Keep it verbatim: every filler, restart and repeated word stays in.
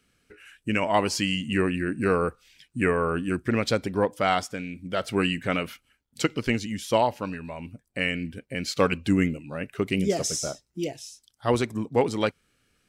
you know, obviously you're, you're, you're, you're, you're pretty much had to grow up fast, and that's where you kind of took the things that you saw from your mom and, and started doing them, right? Cooking and yes. stuff like that. Yes. How was it? What was it like